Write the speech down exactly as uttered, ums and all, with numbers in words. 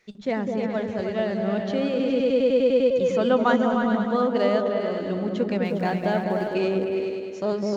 Che, así por salir a la noche y solo más no, no puedo creer lo mucho que me encanta porque sos